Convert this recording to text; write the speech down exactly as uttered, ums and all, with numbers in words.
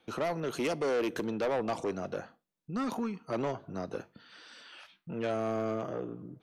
Их равных я бы рекомендовал нахуй надо. Нахуй оно надо.